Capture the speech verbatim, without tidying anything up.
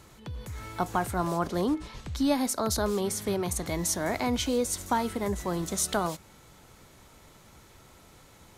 Apart from modeling, Kia has also amassed fame as a dancer, and she is five feet and four inches tall.